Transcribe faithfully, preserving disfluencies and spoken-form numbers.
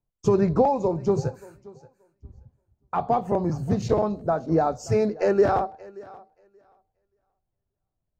So the goals of Joseph, apart from his vision that he had seen earlier